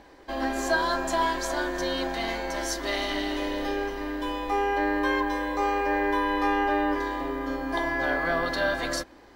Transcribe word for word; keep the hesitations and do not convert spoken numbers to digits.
Sometimes I'm deep in despair. On the road of